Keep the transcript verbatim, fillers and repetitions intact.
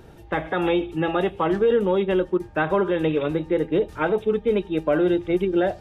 தட்டம்மை, இந்த மாதிரி பல்வேறு நோய்களை குறித்து தகவல்கள் இன்னைக்கு வந்துகிட்டே இருக்கு. அதை குறித்து இன்னைக்கு பல்வேறு செய்திகளை